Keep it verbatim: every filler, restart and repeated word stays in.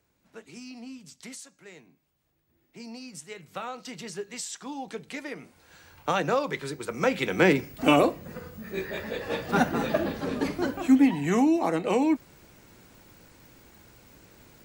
But he needs discipline. He needs the advantages that this school could give him. I know, because it was the making of me. Oh? You mean you are an old...